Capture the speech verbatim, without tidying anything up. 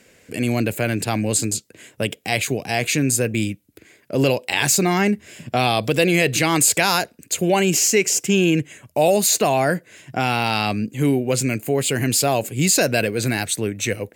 anyone defending Tom Wilson's like actual actions, that'd be a little asinine. Uh, but then you had John Scott, twenty sixteen All-Star, um, who was an enforcer himself. He said that it was an absolute joke.